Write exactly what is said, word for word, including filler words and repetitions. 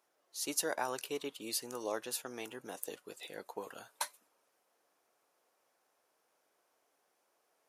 Seats are allocated using the largest remainder method with Hare quota.